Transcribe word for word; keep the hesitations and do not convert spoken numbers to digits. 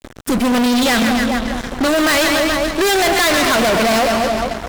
สิทธิวันนี้ยังรู้ไหมเรื่องนั้นกลายเป็นข่าวใหญ่ไปแล้ว